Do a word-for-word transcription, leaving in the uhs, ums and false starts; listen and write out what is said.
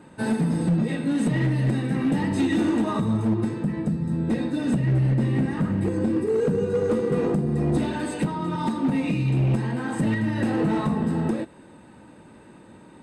If there's anything that you want, if there's anything I can do, just call on me and I'll send it along.